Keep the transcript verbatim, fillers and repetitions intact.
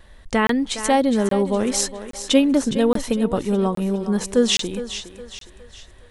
Dan, she said in a low voice, Jane doesn't know a thing about your long illness, does she?